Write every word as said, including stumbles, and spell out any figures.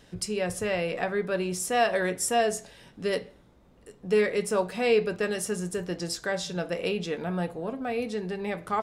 T S A, everybody said, or it says that there it's okay, but then it says it's at the discretion of the agent. And I'm like, well, what if my agent didn't have coffee?